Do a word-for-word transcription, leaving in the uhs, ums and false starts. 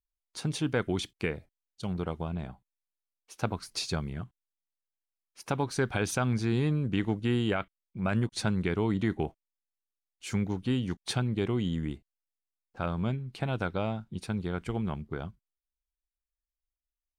천칠백오십 개 정도라고 하네요. 스타벅스 지점이요. 스타벅스의 발상지인 미국이 약 만 육천 개로 일 위고 중국이 육천 개로 이 위, 다음은 캐나다가 이천 개가 조금 넘고요.